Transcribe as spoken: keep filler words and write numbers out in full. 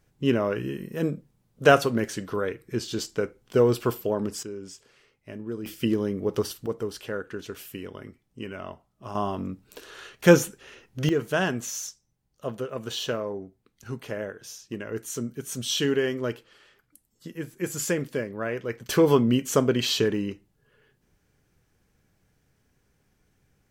you know, and that's what makes it great. It's just that those performances and really feeling what those what those characters are feeling, you know, um, because the events of the of the show, who cares? You know, it's some it's some shooting, like it's, it's the same thing, right? Like the two of them meet somebody shitty.